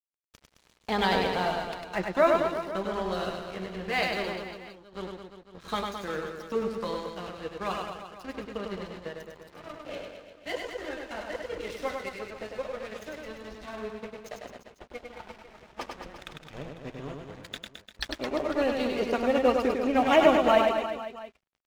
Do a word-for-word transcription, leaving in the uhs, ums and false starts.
And I uh, I froze a little uh, in, in the bag, a little, little hunks or spoonful of the broth, so we can put it in the bed. Okay, this is going to uh, this is going to be a short video because what we're going to show you is how we make it. Okay, what we're going to do is I'm going to go through. You know, I don't like